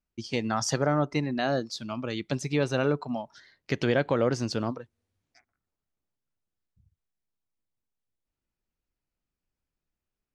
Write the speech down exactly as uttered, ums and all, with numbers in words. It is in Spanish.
Dije, no, Zebra no tiene nada en su nombre. Yo pensé que iba a ser algo como que tuviera colores en su nombre.